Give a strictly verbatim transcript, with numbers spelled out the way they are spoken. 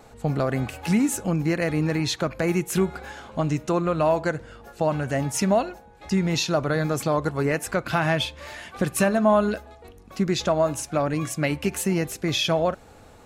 von Blaring-Glis und wir erinnern uns beide zurück an die tollen Lager von Denzimal. Du, Michel, aber auch an das Lager, das du jetzt gerade hast. Erzähl mal, du bist damals Blaurings Meike, jetzt bist du schon